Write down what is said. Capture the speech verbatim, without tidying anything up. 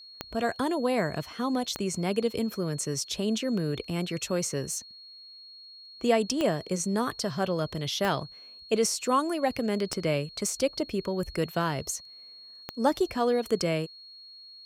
but are unaware of how much these negative influences change your mood and your choices. The idea is not to huddle up in a shell. It is strongly recommended today to stick to people with good vibes. Lucky color of the day